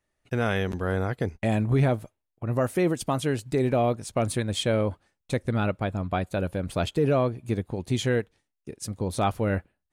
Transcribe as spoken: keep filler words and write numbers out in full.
And I am Brian Ocken. And we have one of our favorite sponsors, Datadog, sponsoring the show. Check them out at python bytes dot f m slash Datadog. Get a cool t-shirt, get some cool software.